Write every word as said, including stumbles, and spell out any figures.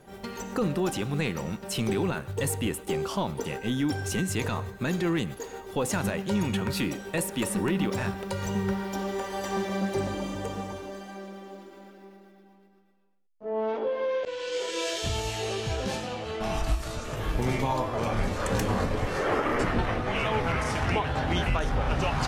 更多节目内容，请浏览 s b s 点 com 点 a u 闲斜杠 Mandarin， 或下载应用程序 S B S Radio App。